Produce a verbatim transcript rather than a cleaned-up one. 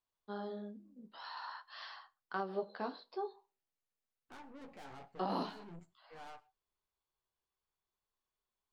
Eh, avvocato? Avvocato, Oh, bravissima.